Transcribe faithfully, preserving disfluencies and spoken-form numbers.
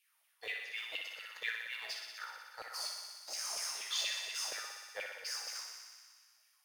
Предвидеть конкретный институт.